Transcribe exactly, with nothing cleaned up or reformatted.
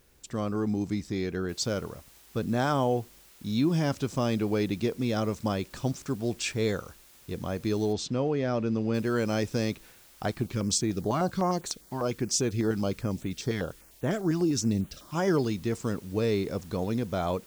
restaurant or a movie theater, et cetera. But now you have to find a way to get me out of my comfortable chair. It might be a little snowy out in the winter, and I think I could come see the Blackhawks, or I could sit here in my comfy chair. That really is an entirely different way of going about